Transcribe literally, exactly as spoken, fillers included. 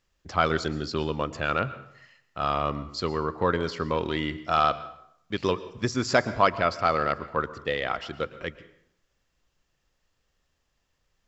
Tyler's in Missoula, Montana. Um, so we're recording this remotely. Uh, this is the second podcast Tyler and I've recorded today, actually, but I,